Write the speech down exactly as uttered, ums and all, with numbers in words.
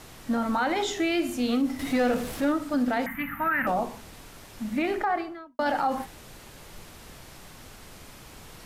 Normale Schuhe sind für fünfunddreißig Euro. Will Karina aber auf